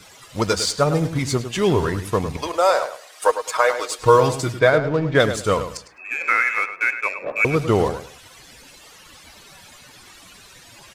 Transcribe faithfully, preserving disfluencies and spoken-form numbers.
with a stunning piece of jewelry from Blue Nile. From timeless pearls to dazzling gemstones. L'Adore.